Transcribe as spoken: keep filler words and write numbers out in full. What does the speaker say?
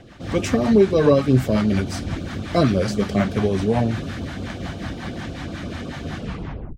The tram will arrive in five minutes, unless the timetable is wrong.